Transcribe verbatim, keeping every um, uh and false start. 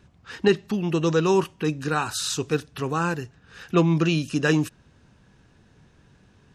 nel punto dove l'orto è grasso per trovare lombrichi da inf-